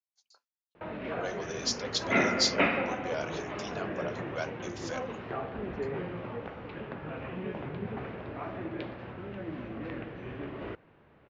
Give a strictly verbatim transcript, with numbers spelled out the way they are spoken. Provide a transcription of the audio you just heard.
Luego de esta experiencia, vuelve a Argentina para jugar en Ferro.